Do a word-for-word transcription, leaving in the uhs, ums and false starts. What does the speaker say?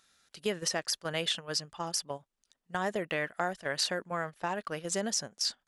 To give this explanation was impossible. Neither dared Arthur assert more emphatically his innocence.